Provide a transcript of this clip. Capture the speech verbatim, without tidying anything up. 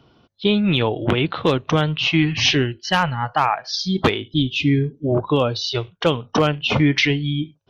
因纽维克专区是加拿大西北地区五个行政专区之一。